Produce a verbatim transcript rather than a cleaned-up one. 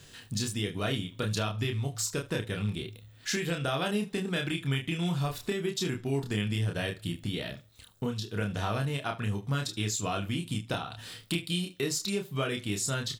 ਜਿਸ ਦੀ ਅਗਵਾਈ ਪੰਜਾਬ ਦੇ ਮੁੱਖ ਸਕੱਤਰ ਕਰਨਗੇ। श्री रंधावा ने तीन मैंबरी कमेटी ਨੂੰ ਹਫ਼ਤੇ ਵਿੱਚ ਰਿਪੋਰਟ ਦੇਣ ਦੀ ਹਦਾਇਤ ਕੀਤੀ ਹੈ। ਉਂਝ ਰੰਧਾਵਾ ਨੇ ਆਪਣੇ ਹੁਕਮਾਂ 'ਚ ਇਹ ਸਵਾਲ ਵੀ ਕੀਤਾ ਕਿ ਕੀ ਐਸ ਟੀ ਐਫ ਵਾਲੇ ਕੇਸਾਂ 'ਚ